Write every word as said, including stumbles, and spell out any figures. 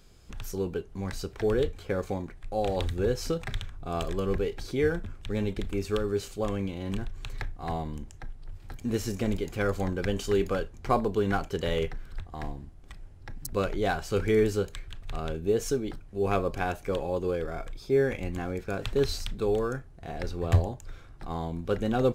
It's a little bit more supported. Terraformed all of this uh, a little bit here. We're going to get these rivers flowing in. Um, this is going to get terraformed eventually, but probably not today. Um, but yeah, so here's a, uh, this. We, we'll have a path go all the way right here, and now we've got this door as well. Um, but then other